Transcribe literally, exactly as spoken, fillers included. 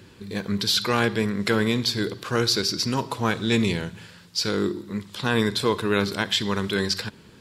Yeah, I'm describing going into a process that's not quite linear. So in planning the talk, I realized actually what I'm doing is kind